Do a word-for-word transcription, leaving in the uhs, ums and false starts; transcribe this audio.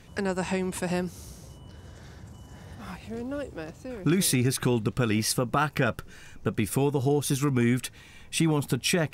another home for him. Oh, you're a nightmare, seriously. Lucy has called the police for backup, but before the horse is removed, she wants to check